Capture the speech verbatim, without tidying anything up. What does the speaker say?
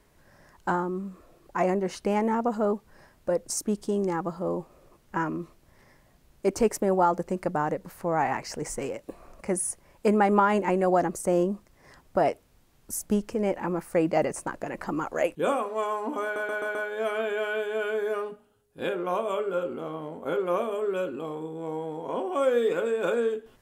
Um, I understand Navajo, but speaking Navajo, um, it takes me a while to think about it before I actually say it. Because in my mind, I know what I'm saying, but speaking it, I'm afraid that it's not going to come out right.